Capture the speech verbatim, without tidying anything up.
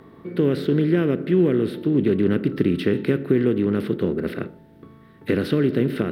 Assomigliava più allo studio di una pittrice che a quello di una fotografa. Era solita infatti